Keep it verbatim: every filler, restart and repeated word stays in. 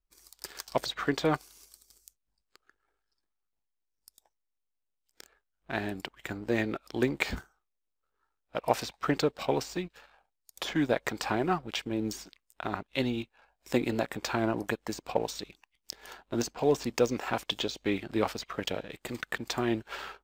Office printer. And we can then link that Office printer policy to that container, which means uh, anything in that container will get this policy. Now this policy doesn't have to just be the Office printer. It can contain